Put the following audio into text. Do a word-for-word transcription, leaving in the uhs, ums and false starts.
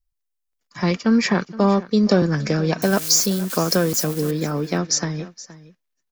喺今場波邊隊能夠入一粒先，嗰隊就會有優勢